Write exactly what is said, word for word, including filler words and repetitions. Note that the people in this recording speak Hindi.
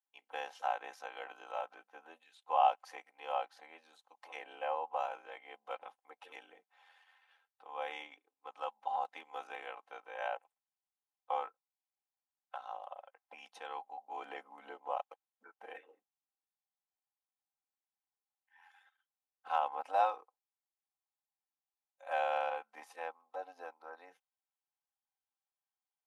पे सारे सगड़ जला देते थे, जिसको आग सेकनी आग सेके, जिसको खेलना है वो बाहर जाके बर्फ में खेले। तो भाई मतलब बहुत ही मजे करते थे यार। और हाँ, टीचरों को गोले गोले मारते थे। हाँ मतलब दिसंबर जनवरी